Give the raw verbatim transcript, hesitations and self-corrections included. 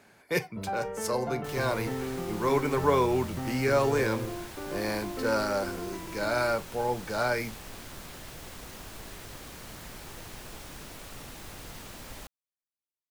in uh, Sullivan County. He rode in the road, B L M, and uh, guy, poor old guy,